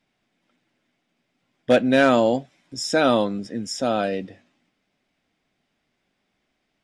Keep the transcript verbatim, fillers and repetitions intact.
But now the sounds inside.